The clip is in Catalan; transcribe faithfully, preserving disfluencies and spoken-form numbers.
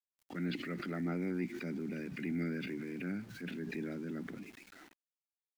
Quan es proclamà la dictadura de Primo de Rivera es retirà de la política.